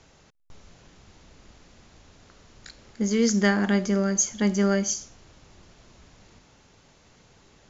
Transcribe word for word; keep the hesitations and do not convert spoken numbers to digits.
Звезда родилась родилась